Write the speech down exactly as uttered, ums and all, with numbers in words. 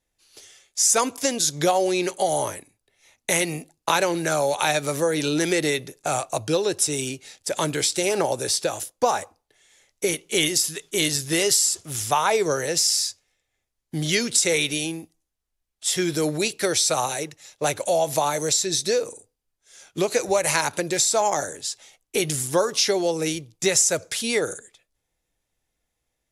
Something's going on. And I don't know, I have a very limited uh, ability to understand all this stuff. But it is, is this virus mutating to the weaker side like all viruses do? Look at what happened to SARS. It virtually disappeared.